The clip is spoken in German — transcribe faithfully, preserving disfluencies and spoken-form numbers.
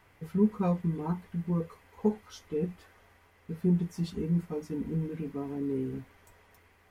Der Flughafen Magdeburg-Cochstedt befindet sich ebenfalls in unmittelbarer Nähe.